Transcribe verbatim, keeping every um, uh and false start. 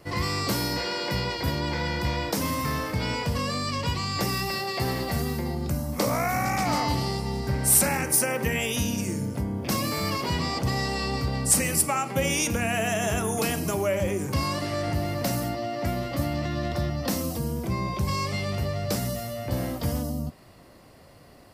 Saturday, since my baby went away,